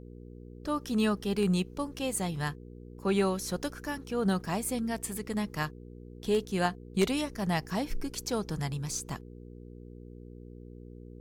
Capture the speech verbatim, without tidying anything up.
当期における日本経済は雇用・所得環境の改善が続く中、景気は緩やかな回復基調となりました。